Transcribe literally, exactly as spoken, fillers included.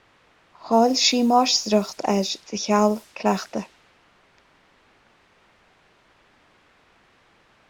Chaill síomáistreacht air de cheall cleachta.